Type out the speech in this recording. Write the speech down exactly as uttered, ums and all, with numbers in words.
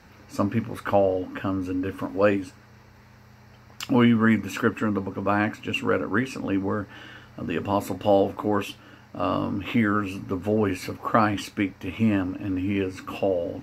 Some people's call comes in different ways. We read the scripture in the book of Acts, just read it recently, where the Apostle Paul, of course, um, hears the voice of Christ speak to him, and he is called.